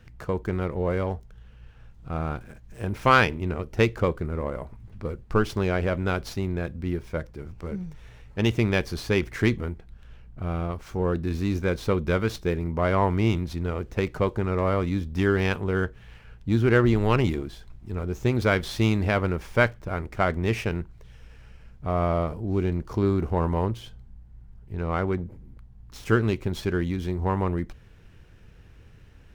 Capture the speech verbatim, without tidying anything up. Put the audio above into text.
coconut oil. Uh, and fine, you know, take coconut oil. But personally, I have not seen that be effective. But mm. anything that's a safe treatment uh, for a disease that's so devastating, by all means, you know, take coconut oil, use deer antler, use whatever you want to use. You know, the things I've seen have an effect on cognition uh, would include hormones. You know, I would certainly consider using hormone replacement.